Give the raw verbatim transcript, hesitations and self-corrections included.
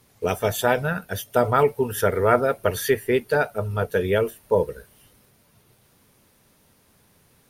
La façana està mal conservada per ser feta amb materials pobres.